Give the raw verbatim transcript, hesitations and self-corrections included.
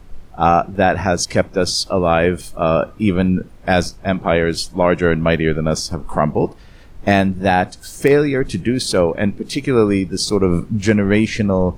uh, that has kept us alive uh, even as empires larger and mightier than us have crumbled. And that failure to do so, and particularly the sort of generational